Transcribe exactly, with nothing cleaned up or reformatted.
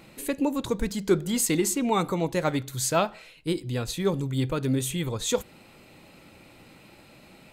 Faites-moi votre petit top dix et laissez-moi un commentaire avec tout ça. Et bien sûr, n'oubliez pas de me suivre sur